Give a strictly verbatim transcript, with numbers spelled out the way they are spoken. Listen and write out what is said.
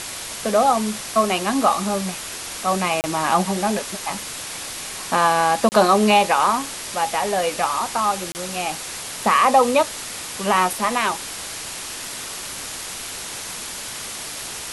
Tôi đố ông câu này ngắn gọn hơn nè. Câu này mà ông không đoán được nữa cả. À, tôi cần ông nghe rõ và trả lời rõ to dùm tôi nghe. Xã đông nhất là xã nào?